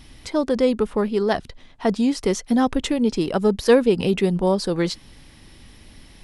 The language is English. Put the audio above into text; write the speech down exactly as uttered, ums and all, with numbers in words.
till the day before he left, had used this an opportunity of observing Adrian Bolsover's